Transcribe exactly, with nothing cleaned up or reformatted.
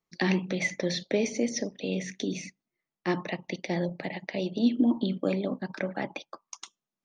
Alpes, dos veces sobre esquís, ha practicado paracaidismo y vuelo acrobático.